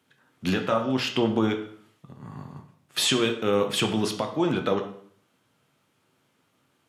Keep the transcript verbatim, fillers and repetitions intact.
Для того, чтобы все, все было спокойно, для того,